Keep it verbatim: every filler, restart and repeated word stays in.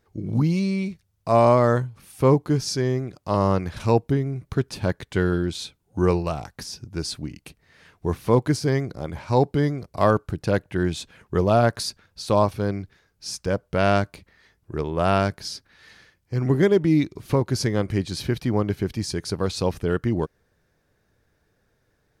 We are focusing on helping protectors relax this week. We're focusing on helping our protectors relax, soften, step back, relax. And we're going to be focusing on pages fifty-one to fifty-six of our self-therapy work.